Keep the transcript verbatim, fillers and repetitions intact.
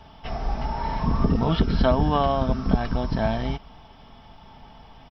Bố rất xấu không ta con trai.